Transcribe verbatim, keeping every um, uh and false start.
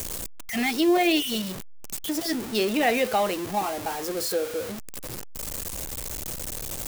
可能因为就是也越来越高龄化了吧，这个社会。